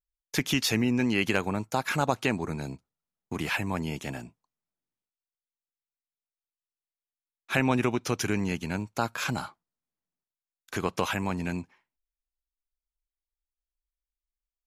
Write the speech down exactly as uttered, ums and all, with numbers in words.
특히 재미있는 얘기라고는 딱 하나밖에 모르는 우리 할머니에게는. 할머니로부터 들은 얘기는 딱 하나. 그것도 할머니는